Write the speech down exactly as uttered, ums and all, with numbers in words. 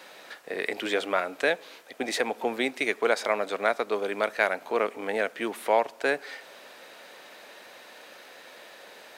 eh, entusiasmante, e quindi siamo convinti che quella sarà una giornata dove rimarcare ancora in maniera più forte